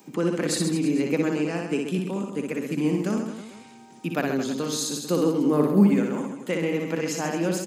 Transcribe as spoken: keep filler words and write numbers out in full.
puede presumir y de qué manera de equipo, de crecimiento. Y para nosotros es todo un orgullo, ¿no? Tener empresarios